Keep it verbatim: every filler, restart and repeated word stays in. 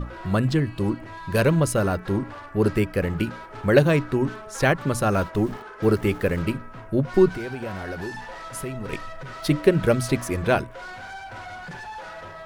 மஞ்சள் தூள், கரம் மசாலா தூள் ஒரு தேக்கரண்டி, மிளகாய்த்தூள், சாட் மசாலா தூள் ஒரு தேக்கரண்டி, உப்பு தேவையான அளவு. செய்முறை: சிக்கன் ட்ரம்ஸ்டிக்ஸ் என்றால்